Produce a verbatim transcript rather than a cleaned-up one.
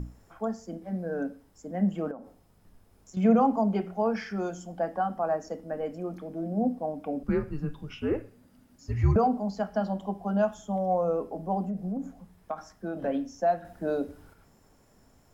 parfois c'est même, euh, c'est même violent. C'est violent quand des proches euh, sont atteints par la, cette maladie autour de nous, quand on perd des êtres chers. C'est violent quand certains entrepreneurs sont euh, au bord du gouffre parce que bah, ils savent que